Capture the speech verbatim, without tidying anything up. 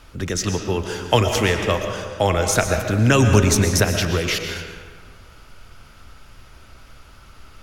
against Liverpool on a three o'clock on a Saturday afternoon. Nobody's an exaggeration.